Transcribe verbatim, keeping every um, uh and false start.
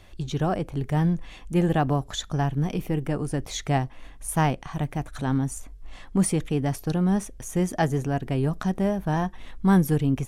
ijro etilgan dilrabo qo'shiqlarni efirga uzatishga sa'y harakat qilamiz. Musiqiy dasturimiz siz azizlarga yoqadi va manzuringiz